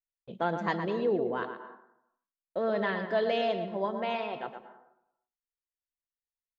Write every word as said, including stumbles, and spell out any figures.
ตอนฉันไม่อยู่อ่ะเออนางก็เล่นเพราะว่าแม่กับ